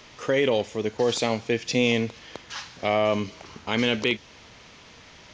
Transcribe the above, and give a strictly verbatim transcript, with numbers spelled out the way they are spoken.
cradle for the Core Sound fifteen. Um, I'm in a big